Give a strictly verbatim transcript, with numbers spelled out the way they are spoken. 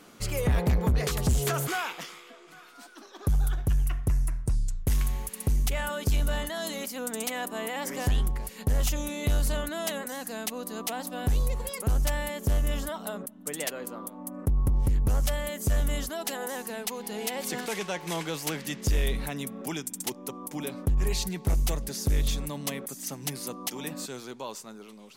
Как бы, блядь, со сна. Я очень больной, ведь у меня повязка. Ношу ее со мной, она как будто паспорт. Болтается между... А, бля, давай заново. Болтается между, она как будто яйца. В ТикТоке так много злых детей, они булят будто пуля. Речь не про торты, свечи, но мои пацаны задули. Все, заебался, Надя же наушники.